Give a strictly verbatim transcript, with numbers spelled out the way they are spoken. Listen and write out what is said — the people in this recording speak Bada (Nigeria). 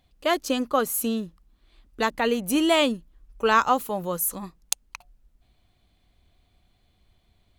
Kecengkɔsii plakalidilei kula ɔfɔvɔsɔ.